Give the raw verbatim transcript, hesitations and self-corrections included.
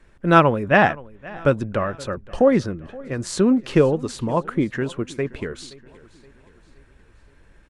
And not only that, but the darts are poisoned and soon kill the small creatures which they pierce.